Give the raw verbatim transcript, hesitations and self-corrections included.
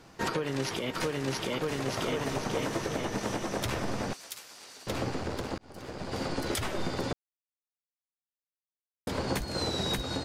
Quit in this game, quit in this game, quit in this game, in this game, in this game, in this game.